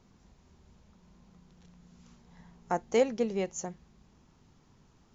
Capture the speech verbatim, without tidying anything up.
отель гельвецо